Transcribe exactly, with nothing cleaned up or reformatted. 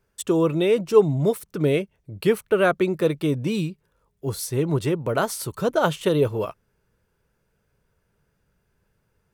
Store ने जो मुफ़्त में गिफ़्ट रैपिंग करके दी, उससे मुझे बड़ा सुखद आश्चर्य हुआ।